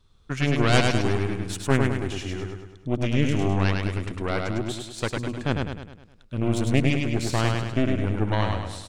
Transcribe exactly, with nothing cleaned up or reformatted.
Pershing graduated in the spring of this year with the usual rank given to graduates, second lieutenant, and was immediately assigned to duty under Miles.